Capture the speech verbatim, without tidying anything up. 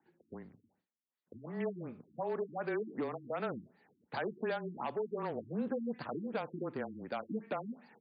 분명히 사울의 아들 요나단은 다윗 신랑인 아버지와는 완전히 다른 자세로 대합니다. 일단